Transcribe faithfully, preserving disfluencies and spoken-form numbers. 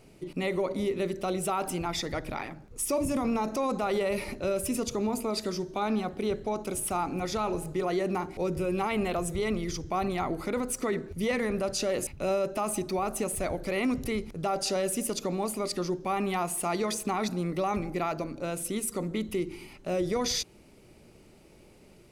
nego i revitalizaciji našega kraja. S obzirom na to da je Sisačko-moslavačka županija prije potresa nažalost bila jedna od najnerazvijenijih županija u Hrvatskoj, vjerujem da će ta situacija se okrenuti, da će Sisačko-moslavačka županija sa još snažnijim glavnim gradom Siskom biti još